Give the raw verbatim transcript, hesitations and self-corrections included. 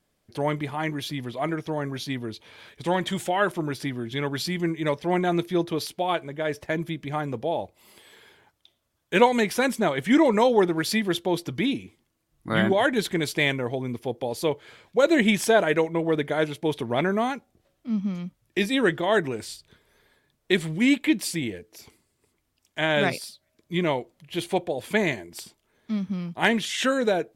throwing behind receivers, underthrowing receivers, you're throwing too far from receivers, you know, receiving, you know, throwing down the field to a spot and the guy's ten feet behind the ball. It all makes sense now. If you don't know where the receiver's supposed to be, right, you are just going to stand there holding the football. So whether he said, I don't know where the guys are supposed to run or not, mm-hmm. is irregardless. If we could see it as, right. you know, just football fans, mm-hmm. I'm sure that